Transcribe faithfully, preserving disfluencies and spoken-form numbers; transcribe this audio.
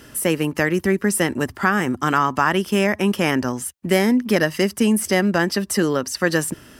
saving thirty-three percent with Prime on all body care and candles. Then get a fifteen-stem bunch of tulips for just